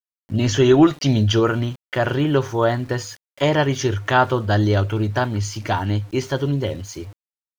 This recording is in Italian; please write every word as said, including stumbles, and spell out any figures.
Nei suoi ultimi giorni Carrillo Fuentes era ricercato dalle autorità messicane e statunitensi.